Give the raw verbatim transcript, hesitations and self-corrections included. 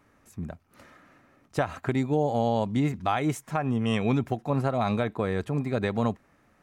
있습니다. 자, 그리고 어, 미, 마이스타님이 오늘 복권 사러 안 갈 거예요. 쫑디가 내 번호